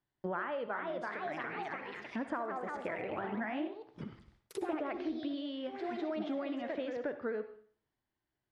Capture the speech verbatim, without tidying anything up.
live on Instagram. That's always the scary one, right? That could be joining a Facebook group